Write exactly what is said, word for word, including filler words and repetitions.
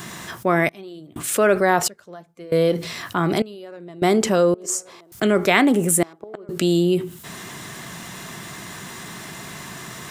where any you know, photographs are collected, um, any other mementos. An organic example would be